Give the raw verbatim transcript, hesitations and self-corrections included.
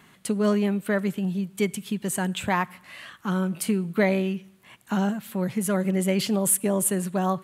to William for everything he did to keep us on track, um, to Gray uh, for his organizational skills as well,